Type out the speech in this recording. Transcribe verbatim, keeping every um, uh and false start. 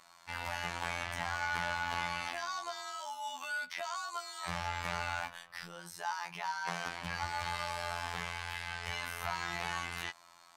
When we die, come over, come over, 'cause I gotta know if I have to.